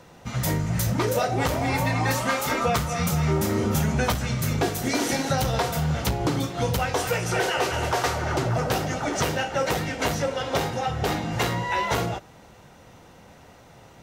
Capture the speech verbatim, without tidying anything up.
But with me in this reggae party, unity, peace and love, good go by straight enough. I'm rocking with you, not the rocking with your mama, papa.